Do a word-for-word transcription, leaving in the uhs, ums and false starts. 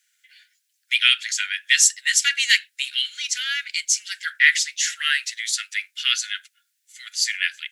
the optics of it. This this might be like the only time it seems like they're actually trying to do something positive for the student athlete.